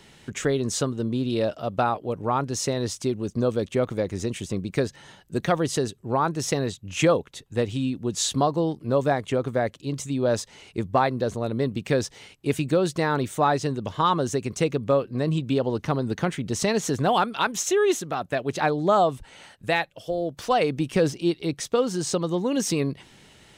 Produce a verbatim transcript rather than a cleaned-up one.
portrayed in some of the media about what Ron DeSantis did with Novak Djokovic is interesting because the coverage says Ron DeSantis joked that he would smuggle Novak Djokovic into the U S if Biden doesn't let him in, because if he goes down, he flies into the Bahamas, they can take a boat and then he'd be able to come into the country. DeSantis says, no, I'm I'm serious about that, which I love that whole play because it exposes some of the lunacy. And